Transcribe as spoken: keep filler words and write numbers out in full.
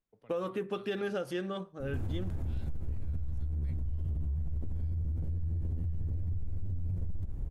O para ¿Cuánto hacer tiempo tienes más. haciendo el gym? Ah, mira, o sea, tengo